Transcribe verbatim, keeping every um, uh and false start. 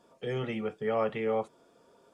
early with the idea of